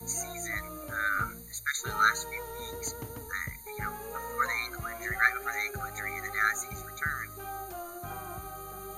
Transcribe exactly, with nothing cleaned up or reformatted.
season, um, especially the last few weeks, uh, you know, before the ankle injury, right before the ankle injury, and then as he's returned.